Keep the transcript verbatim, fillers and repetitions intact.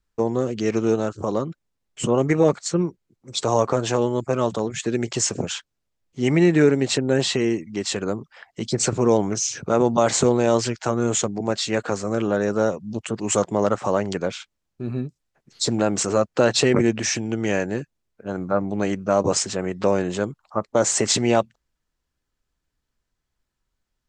Sonra geri döner falan. Sonra bir baktım işte Hakan Çalhanoğlu penaltı almış, dedim iki sıfır. Yemin ediyorum içimden şey geçirdim. iki sıfır olmuş. Ben bu Barcelona'yı azıcık tanıyorsam bu maçı ya kazanırlar ya da bu tur uzatmalara falan gider. Hı hı. İçimden mesela hatta şey bile düşündüm yani. Yani ben buna iddia basacağım, iddia oynayacağım. Hatta seçimi yap